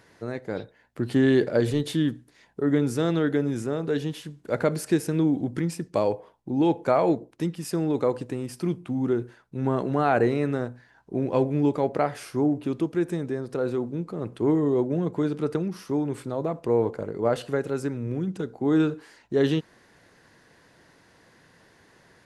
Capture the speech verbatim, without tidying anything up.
né, cara? Porque a gente organizando, organizando, a gente acaba esquecendo o, o principal. O local tem que ser um local que tenha estrutura, uma, uma arena, um- algum local para show, que eu tô pretendendo trazer algum cantor, alguma coisa para ter um show no final da prova, cara. Eu acho que vai trazer muita coisa e a gente